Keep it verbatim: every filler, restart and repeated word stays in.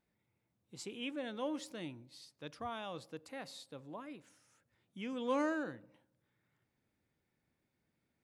You see, even in those things, the trials, the tests of life, you learn